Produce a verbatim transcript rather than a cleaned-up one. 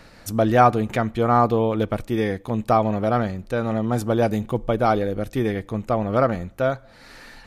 sbagliato in campionato le partite che contavano veramente, non ha mai sbagliato in Coppa Italia le partite che contavano veramente,